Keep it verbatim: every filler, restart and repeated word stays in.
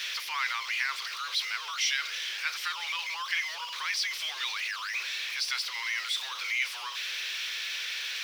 Testifying on behalf of the group's membership at the Federal Milk Marketing Order Pricing Formula hearing. His testimony underscored the need for a